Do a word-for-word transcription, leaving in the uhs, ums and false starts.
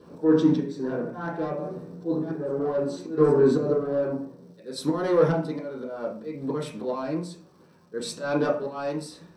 Unfortunately, Jason had a backup, pulled the pin on one, slid over his other one. And this morning we're hunting out of the big bush blinds. They're stand-up blinds.